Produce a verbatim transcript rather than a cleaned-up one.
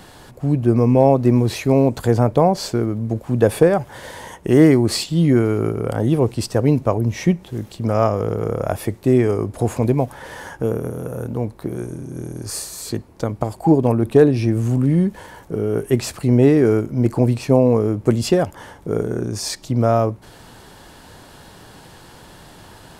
Beaucoup de moments d'émotions très intenses, beaucoup d'affaires, et aussi euh, un livre qui se termine par une chute qui m'a euh, affecté euh, profondément. Euh, donc euh, c'est un parcours dans lequel j'ai voulu euh, exprimer euh, mes convictions euh, policières, euh, ce qui m'a